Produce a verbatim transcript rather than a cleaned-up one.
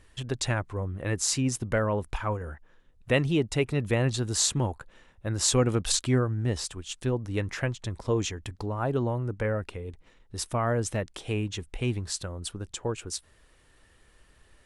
entered the tap room and had seized the barrel of powder. Then he had taken advantage of the smoke and the sort of obscure mist which filled the entrenched enclosure to glide along the barricade as far as that cage of paving stones where the torch was.